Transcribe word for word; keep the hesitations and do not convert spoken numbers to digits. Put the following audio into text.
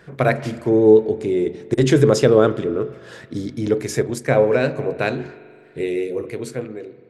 práctico o que de hecho es demasiado amplio, ¿no? Y, y lo que se busca ahora como tal, eh, o lo que buscan el-